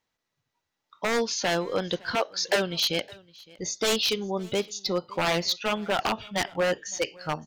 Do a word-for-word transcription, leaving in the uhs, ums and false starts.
Also, under Cox ownership, the station won bids to acquire stronger off-network sitcoms.